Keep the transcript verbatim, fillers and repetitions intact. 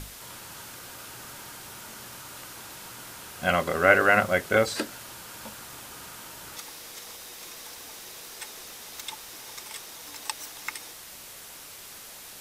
And I'll go right around it like this.